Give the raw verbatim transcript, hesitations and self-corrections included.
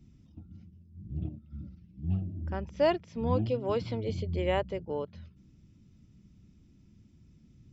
концерт смоки восемьдесят девятый год